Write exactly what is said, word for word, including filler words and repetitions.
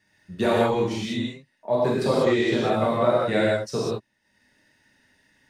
Białorusi, o tym, co dzieje się na frontach, jak co